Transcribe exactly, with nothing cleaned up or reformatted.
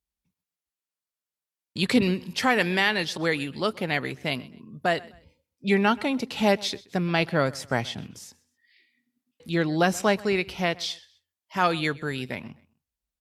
You can try to manage where you look and everything, but you're not going to catch the micro expressions. You're less likely to catch how you're breathing.